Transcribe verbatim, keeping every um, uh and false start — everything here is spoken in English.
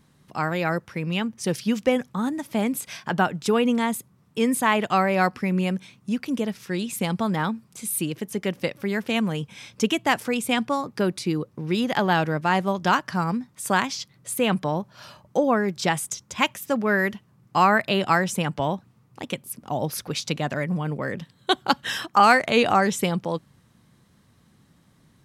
R A R Premium. So if you've been on the fence about joining us inside R A R Premium, you can get a free sample now to see if it's a good fit for your family. To get that free sample, go to readaloudrevival.com slash sample or just text the word R A R sample, like it's all squished together in one word, R A R sample